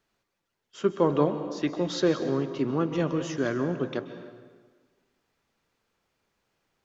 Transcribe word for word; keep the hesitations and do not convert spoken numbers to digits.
Cependant, ses concerts ont été moins bien reçus à Londres qu'à Paris.